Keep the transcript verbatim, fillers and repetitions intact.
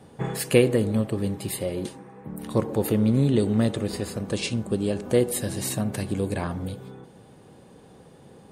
Scheda ignoto ventisei. Corpo femminile un metro e sessantacinque di altezza, sessanta chilogrammi.